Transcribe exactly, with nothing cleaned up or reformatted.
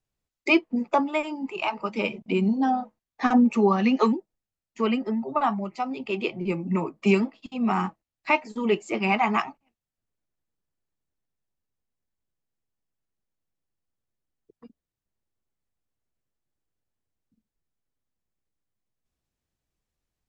Tip tâm linh thì em có thể đến ờ, thăm chùa Linh Ứng. Chùa Linh Ứng cũng là một trong những cái địa điểm nổi tiếng khi mà khách du lịch sẽ ghé Đà Nẵng.